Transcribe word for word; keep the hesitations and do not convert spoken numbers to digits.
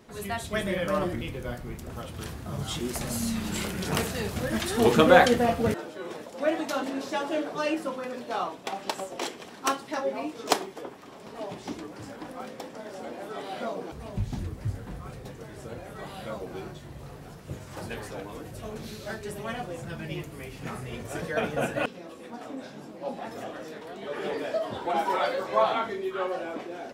Was that wait, wait, wait, wait, we need to evacuate the press brief. Oh, Jesus. Where to? We'll come back. Where do we go? To the shelter in place, or where do we go? Up to Pebble Beach? Oh, shoot. Oh, Pebble Beach. Next slide. Or does the White House have any information on the security incident? Oh, my God. How can you know about that?